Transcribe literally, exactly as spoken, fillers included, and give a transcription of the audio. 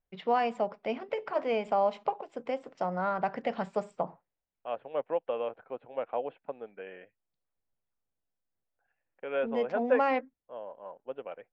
좋아해서 그때 현대카드에서 슈퍼콘서트 했었잖아. 나 그때 갔었어. 아, 정말 부럽다. 나 그거 정말 가고 싶었는데. 근데 그래서 현대, 정말 어, 어, 먼저 말해.